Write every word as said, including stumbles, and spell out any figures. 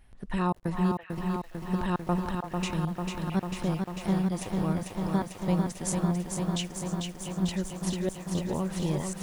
The power of me, the power of power change, unfixed, and as it were, not things the same, interprets the Orpheus.